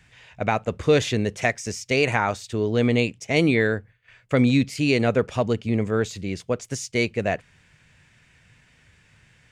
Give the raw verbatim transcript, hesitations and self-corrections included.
about the push in the Texas State House to eliminate tenure from U T and other public universities. What's the stake of that?